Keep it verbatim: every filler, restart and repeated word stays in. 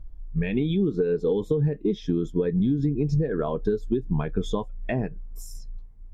Many users also had issues when using internet routers with Microsoft Ants.